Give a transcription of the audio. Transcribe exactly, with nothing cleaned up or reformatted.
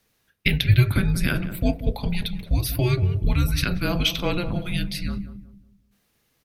Entweder können Sie einem vorprogrammierten Kurs folgen oder sich an Werbestrahlern orientieren.